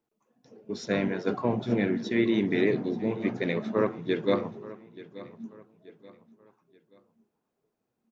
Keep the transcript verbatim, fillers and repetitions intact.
Gusa yemeza ko mu byumweru bike biri imbere ubwo bwumvikane bushobora kugerwaho.